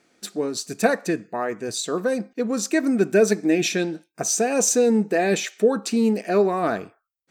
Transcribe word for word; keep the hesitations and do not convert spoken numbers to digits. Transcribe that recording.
was detected by this survey, it was given the designation Assassin fourteen L I.